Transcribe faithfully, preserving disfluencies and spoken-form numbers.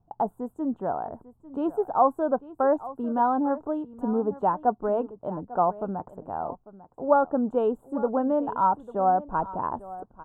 assistant driller. Jace is also the first female in her fleet to move a jackup rig in the Gulf of Mexico. Welcome, Jace, to the Women Offshore podcast.